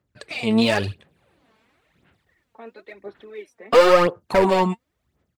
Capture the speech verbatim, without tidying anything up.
Genial. ¿Cuánto tiempo estuviste? Oh, como